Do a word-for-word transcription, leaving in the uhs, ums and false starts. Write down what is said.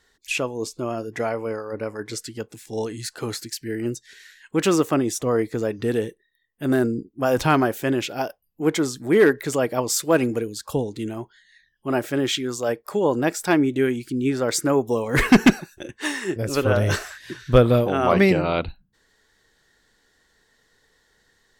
shovel the snow out of the driveway or whatever just to get the full East Coast experience, which was a funny story because I did it. And then by the time I finished, I, which was weird because like I was sweating, but it was cold, you know. When I finished, she was like, cool, next time you do it, you can use our snow blower. That's but, funny. Uh, but, uh, oh my I mean, God.